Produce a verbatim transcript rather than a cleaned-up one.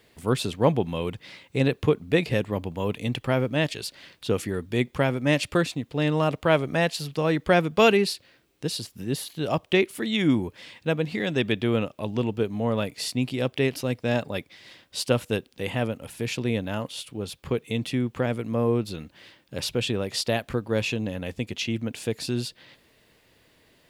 versus Rumble mode, and it put Big Head Rumble mode into private matches. So if you're a big private match person, you're playing a lot of private matches with all your private buddies, this is this is the update for you. And I've been hearing they've been doing a little bit more like sneaky updates like that, like stuff that they haven't officially announced was put into private modes, and especially like stat progression and I think achievement fixes.